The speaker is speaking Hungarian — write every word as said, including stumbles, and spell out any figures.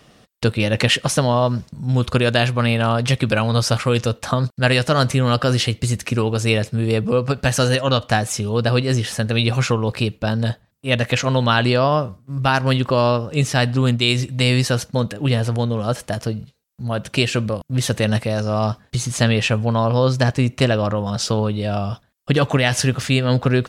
Tök érdekes. Azt hiszem a múltkori adásban én a Jackie Brownhoz hasonlítottam, mert a Tarantinónak az is egy picit kilóg az életművéből. Persze az egy adaptáció, de hogy ez is szerintem így hasonlóképpen érdekes anomália, bár mondjuk a Inside Llewyn Davis az pont ugyanez a vonulat, tehát hogy majd később visszatérnek ez a picit személyesebb vonalhoz, de hát így tényleg arról van szó, hogy, a, hogy akkor játszódik a film, amikor ők